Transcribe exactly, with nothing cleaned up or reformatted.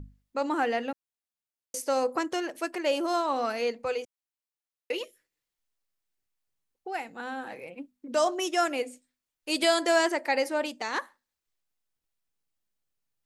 Vamos a hablarlo. Esto, ¿cuánto le- fue que le dijo el policía? Jue madre. Dos millones. ¿Y yo dónde voy a sacar eso ahorita? ¿Ah?